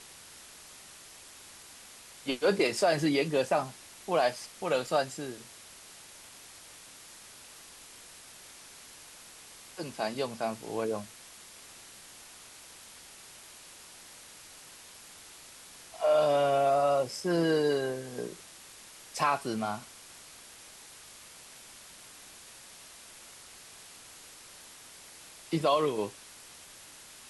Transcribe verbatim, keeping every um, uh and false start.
有点算是严格上不来不能算是正常用餐服务用。呃，是叉子吗？洗手乳。